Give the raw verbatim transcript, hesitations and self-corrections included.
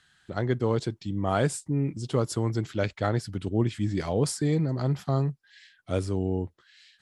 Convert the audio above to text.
angedeutet, die meisten Situationen sind vielleicht gar nicht so bedrohlich, wie sie aussehen am Anfang. Also